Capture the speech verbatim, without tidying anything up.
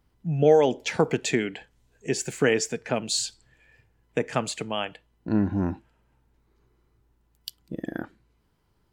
moral turpitude is the phrase that comes that comes to mind. Mm-hmm. Yeah.